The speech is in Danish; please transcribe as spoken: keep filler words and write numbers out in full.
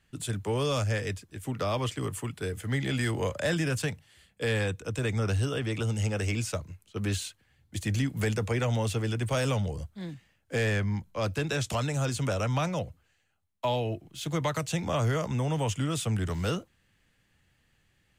til både at have et, et fuldt arbejdsliv, et fuldt uh, familieliv og alle de der ting. Uh, og det er ikke noget, der hedder i virkeligheden, hænger det hele sammen. Så hvis, hvis dit liv vælter på et område, så vælter det på alle områder. Mm. Uh, og den der strømning har ligesom været der i mange år. Og så kunne jeg bare godt tænke mig at høre om nogle af vores lyttere, som lytter med,